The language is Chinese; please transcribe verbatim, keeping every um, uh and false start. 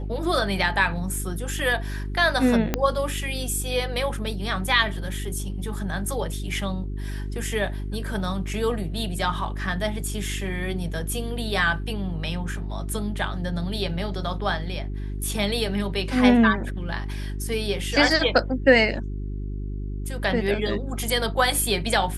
工作的那家大公司，就是干的很多都是一些没有什么营养价值的事情，嗯、就很难自我提升。就是你可能只有履历比较好看，但是其实你的经历啊并没有什么增长，你的能力也没有得到锻炼，潜力也没有被开发出来，嗯、所以也是，而且对。就感觉人物之间的关系也比较